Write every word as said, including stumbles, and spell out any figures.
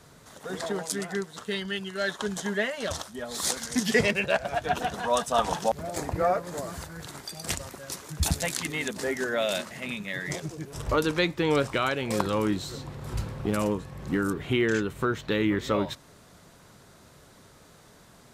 First two or three groups that came in, you guys couldn't shoot any of them. Yeah, the broadside of a ball. We got one. I think you need a bigger uh, hanging area. Well, the big thing with guiding is always, you know, you're here the first day, you're so excited.